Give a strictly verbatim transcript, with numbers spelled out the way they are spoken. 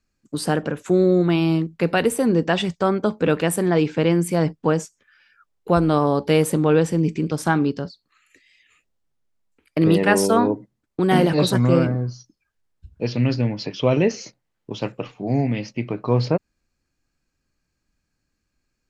usar perfume, que parecen detalles tontos, pero que hacen la diferencia después cuando te desenvolves en distintos ámbitos. En mi caso, Pero una de las eso cosas que, no es, eso no es de homosexuales, usar perfumes, tipo de cosas.